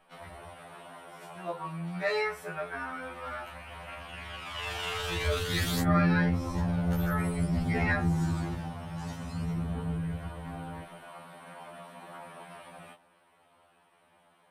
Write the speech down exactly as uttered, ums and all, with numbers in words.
Still a massive amount of uh, C O two price, turning into gas.